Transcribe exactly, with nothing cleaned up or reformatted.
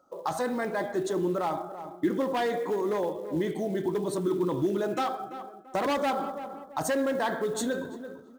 assignment act తెచ్చే ముందర ఇడుపులపాయలో మీకు మీ కుటుంబ సభ్యులకు ఉన్న భూములు ఎంత, తర్వాత అసైన్మెంట్ యాక్ట్ వచ్చిన